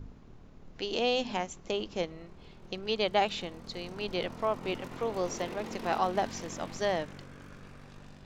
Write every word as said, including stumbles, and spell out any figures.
P A has taken immediate action to immediate appropriate approvals and rectify all lapses observed.